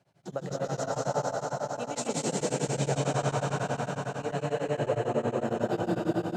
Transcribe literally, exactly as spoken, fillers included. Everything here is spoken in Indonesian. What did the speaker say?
sebagai ini